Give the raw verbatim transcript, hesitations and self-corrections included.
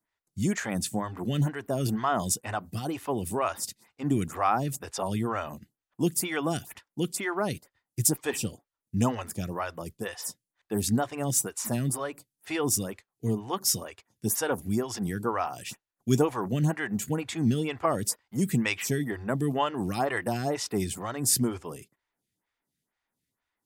You transformed one hundred thousand miles and a body full of rust into a drive that's all your own. Look to your left. Look to your right. It's official. No one's got a ride like this. There's nothing else that sounds like, feels like, or looks like the set of wheels in your garage. With over one hundred twenty-two million parts, you can make sure your number one ride or die stays running smoothly.